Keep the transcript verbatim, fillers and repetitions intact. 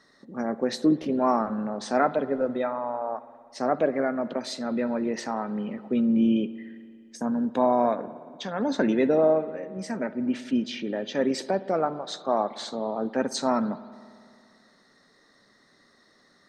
Eh, quest'ultimo anno sarà perché dobbiamo, sarà perché l'anno prossimo abbiamo gli esami e quindi stanno un po', cioè non lo so, li vedo, eh, mi sembra più difficile, cioè rispetto all'anno scorso, al terzo anno.